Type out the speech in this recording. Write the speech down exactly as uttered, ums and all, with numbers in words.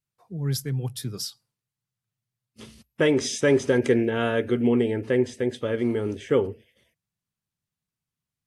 or is there more to this? Thanks, thanks, Duncan. Uh, good morning, and thanks, thanks for having me on the show.